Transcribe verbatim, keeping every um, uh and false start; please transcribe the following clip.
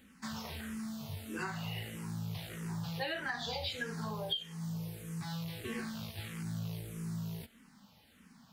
Да. Наверное, женщинам думаешь. Да.